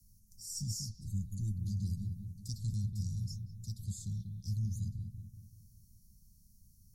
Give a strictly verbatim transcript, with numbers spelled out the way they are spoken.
six rue Claude Bigel, quatre-vingt-quinze, quatre cents Arnouville.